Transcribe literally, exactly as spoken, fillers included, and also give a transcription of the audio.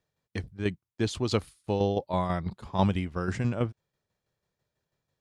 if the this was a full-on comedy version of